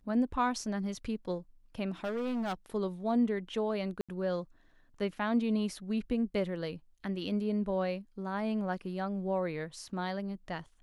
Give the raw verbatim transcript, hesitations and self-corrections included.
When the parson and his people came hurrying up full of wonder, joy, and goodwill, they found Eunice weeping bitterly, and the Indian boy lying like a young warrior, smiling at death.